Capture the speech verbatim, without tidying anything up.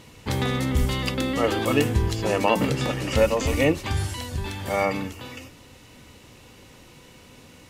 Hi everybody, Sam Martin at Second Feathers again. Um,